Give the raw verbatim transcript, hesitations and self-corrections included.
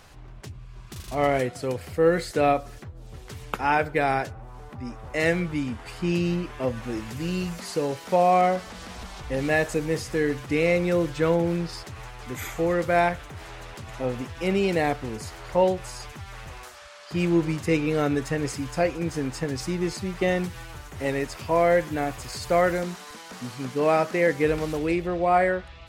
All right, so first up, I've got the M V P of the league so far, and that's a Mister Daniel Jones, the quarterback of the Indianapolis Colts. He will be taking on the Tennessee Titans in Tennessee this weekend, and it's hard not to start him. You can go out there, get him on the waiver wire,